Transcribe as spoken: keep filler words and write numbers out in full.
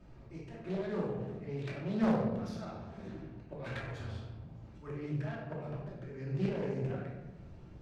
Está claro el camino pasa por las cosas, por evitar, por la parte preventiva de evitar